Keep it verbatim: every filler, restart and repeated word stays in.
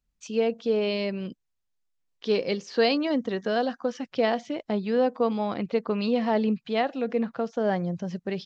decía que, mm, que el sueño, entre todas las cosas que hace, ayuda como, entre comillas, a limpiar lo que nos causa daño. Entonces, por